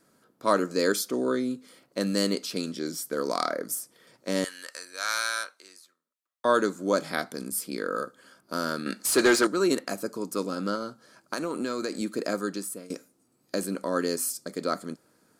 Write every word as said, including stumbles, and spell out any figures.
part of their story, and then it changes their lives. And that is part of what happens here. Um, so there's a really an ethical dilemma. I don't know that you could ever just say, as an artist, like a document,